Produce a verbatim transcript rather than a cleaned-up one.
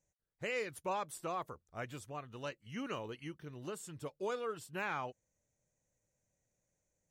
Hey, it's Bob Stauffer. I just wanted to let you know that you can listen to Oilers Now